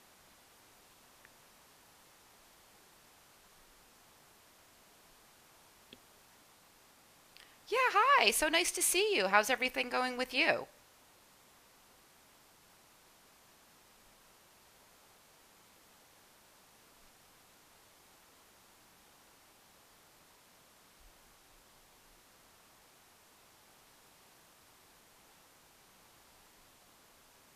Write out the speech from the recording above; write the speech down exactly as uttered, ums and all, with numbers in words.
Yeah, hi. So nice to see you. How's everything going with you?